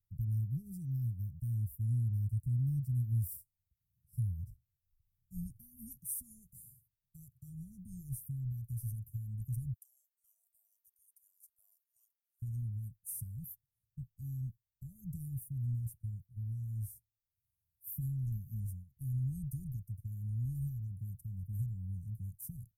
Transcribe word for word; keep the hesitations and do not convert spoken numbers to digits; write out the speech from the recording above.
But like, what was it like that day for you? Like, I can imagine it was hard. Yeah, uh, yeah so I, I want to be as fair about this as I can because I don't know all the details about what really went south. Um, our day, for the most part, was fairly easy, and we did get to play, and we had a great time. Like, we had a really great set.